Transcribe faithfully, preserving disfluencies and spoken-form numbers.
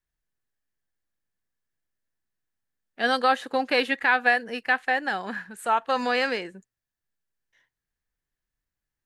Eu não gosto com queijo e café, e café, não. Só a pamonha mesmo.